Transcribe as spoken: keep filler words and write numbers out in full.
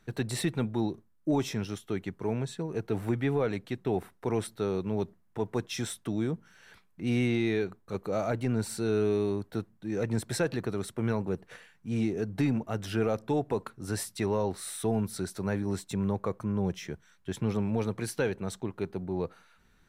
Это действительно был очень жестокий промысел. Это выбивали китов просто ну, вот, подчистую. И как один из, один из писателей, который вспоминал, говорит, и дым от жиротопок застилал солнце, и становилось темно, как ночью. То есть нужно, можно представить, насколько это было